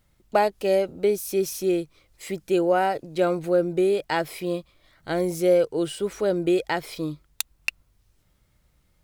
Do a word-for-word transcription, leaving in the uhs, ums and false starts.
kpákɛ bé sésie fitewá janvuɛn bé afin, anzɛ osúfuɛn bé afin.